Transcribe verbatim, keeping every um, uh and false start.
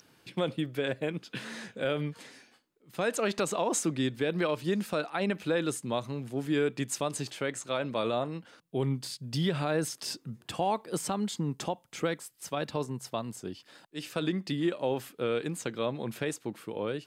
Money Band. Ähm, falls euch das auch so geht, werden wir auf jeden Fall eine Playlist machen, wo wir die zwanzig Tracks reinballern. Und die heißt Talk Assumption Top Tracks zwanzig zwanzig. Ich verlinke die auf äh, Instagram und Facebook für euch.